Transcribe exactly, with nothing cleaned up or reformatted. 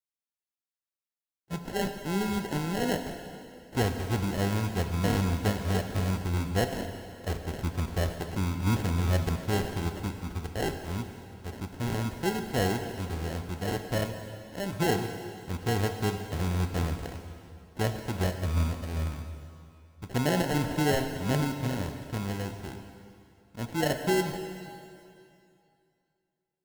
I just need a minute. Judge Hidden Evans of Maine Jet Peninsula veteran, as the she confessed that she recently had been forced to retreat into the basement, but she planned fully safe into the anti-better pet and hid until her kids came in cemetery, just to get a minute alone. The Canada and T S many parents can relate to, and T S kids